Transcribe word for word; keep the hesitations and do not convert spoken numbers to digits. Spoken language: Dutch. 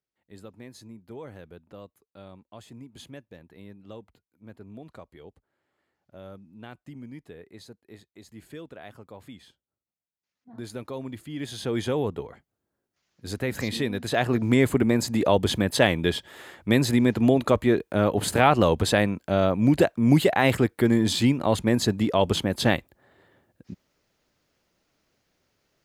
is dat mensen niet doorhebben dat um, als je niet besmet bent en je loopt met een mondkapje op, um, na tien minuten is, het, is, is die filter eigenlijk al vies. Ja. Dus dan komen die virussen sowieso al door. Dus het heeft geen zin. Het is eigenlijk meer voor de mensen die al besmet zijn. Dus mensen die met een mondkapje uh, op straat lopen, zijn, uh, moeten, moet je eigenlijk kunnen zien als mensen die al besmet zijn.